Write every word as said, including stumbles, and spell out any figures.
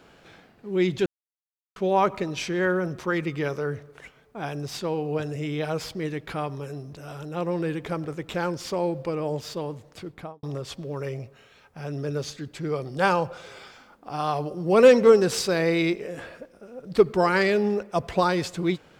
we just walk and share and pray together. And so when he asked me to come, and uh, not only to come to the council, but also to come this morning and minister to him. Now, uh, what I'm going to say to Brian applies to each.